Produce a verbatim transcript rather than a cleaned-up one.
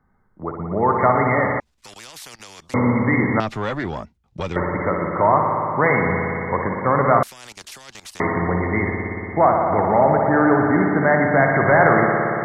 with more coming in. But we also know a B E V is not for everyone, whether it's because of cost, range, or concern about finding a charging station when you need it. Plus, the raw materials used to manufacture batteries